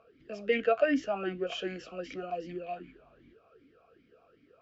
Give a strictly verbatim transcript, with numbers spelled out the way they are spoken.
сбер какие самые большие смысле на земле